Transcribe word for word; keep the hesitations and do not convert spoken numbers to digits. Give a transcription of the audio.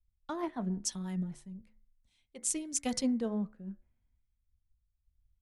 I haven't time, I think. It seems getting darker.